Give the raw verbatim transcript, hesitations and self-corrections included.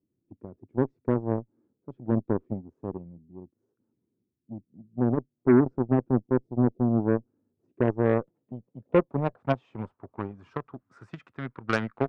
Така, човек си казва, това ще гледам този филм за серия на убиец. И на едно полусъзнателно, подсъзнателно ниво си казва, и, и той по някакъв начин ще му успокои, защото с всичките ми проблеми, колко